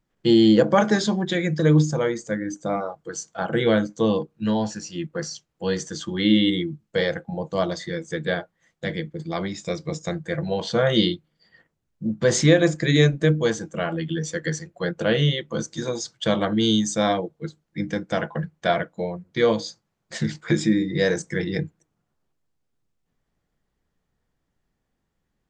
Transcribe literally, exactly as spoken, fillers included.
Y aparte de eso, mucha gente le gusta la vista que está pues arriba del todo. No sé si pues pudiste subir y ver como todas las ciudades de allá, ya que pues la vista es bastante hermosa y pues si eres creyente puedes entrar a la iglesia que se encuentra ahí, pues quizás escuchar la misa o pues intentar conectar con Dios, pues si eres creyente.